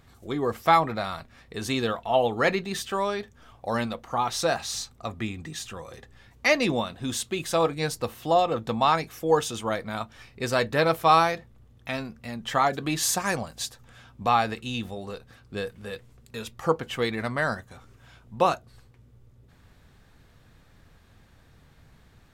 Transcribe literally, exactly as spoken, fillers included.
we were founded on is either already destroyed or in the process of being destroyed. Anyone who speaks out against the flood of demonic forces right now is identified and, and tried to be silenced by the evil that, that, that is perpetrated in America. But